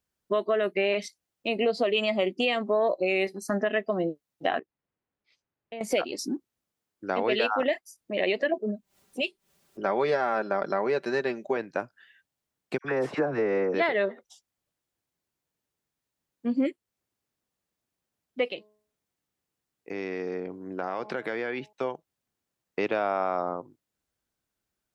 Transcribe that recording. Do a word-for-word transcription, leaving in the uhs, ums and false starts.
poco lo que es incluso líneas del tiempo, es bastante recomendable. En series, ¿no? La en películas, a... mira, yo te lo recomiendo. ¿Sí? La voy a, la, la voy a tener en cuenta. ¿Qué me decías de...? de... Claro. Uh-huh. ¿De qué? Eh, la otra que había visto era